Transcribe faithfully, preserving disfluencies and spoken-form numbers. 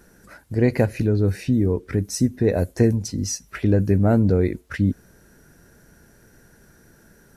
Greka filozofio precipe atentis pri la demandoj pri